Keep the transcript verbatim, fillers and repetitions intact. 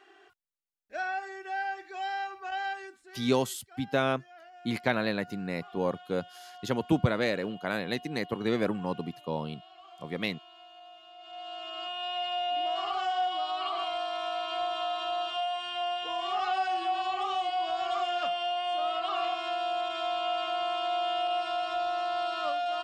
ti ospita il canale Lightning Network. Diciamo, tu per avere un canale Lightning Network devi avere un nodo Bitcoin, ovviamente.